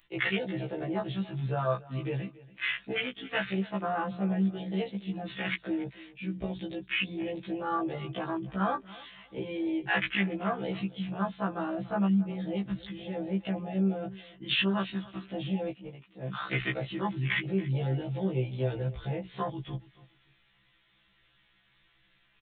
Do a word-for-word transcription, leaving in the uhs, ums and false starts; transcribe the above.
Écrire, d'une certaine manière, déjà, ça vous a libéré? Oui, tout à fait, ça m'a ça m'a libérée. C'est une affaire que je porte depuis maintenant, beh, quarante ans et actuellement, effectivement, ça m'a ça m'a libérée parce que j'avais quand même, heu, des choses à faire partager avec les lecteurs. Et c'est passionnant, vous écrivez, il y a un avant et il y a un après, sans retour.